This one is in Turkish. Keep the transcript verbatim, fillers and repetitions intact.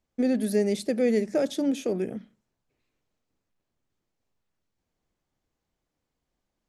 Sömürü düzeni işte böylelikle açılmış oluyor.